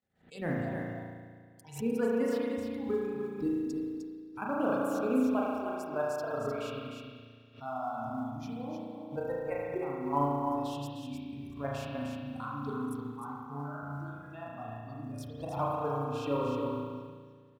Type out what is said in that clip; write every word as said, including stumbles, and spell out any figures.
internet. It seems like this year, this year, really did, did, I don't know, it seems like there's less celebration uh, than usual, but then get me wrong, it's just the impression I'm getting from my corner of the internet, like, maybe that's what that's how the show is.